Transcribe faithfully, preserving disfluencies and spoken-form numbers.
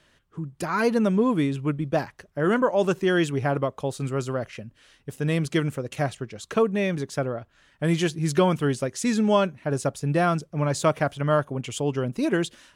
who died in the movies would be back. I remember all the theories we had about Coulson's resurrection, if the names given for the cast were just code names, et cetera. And he's just he's going through, he's like, season one had its ups and downs. And when I saw Captain America Winter Soldier in theaters,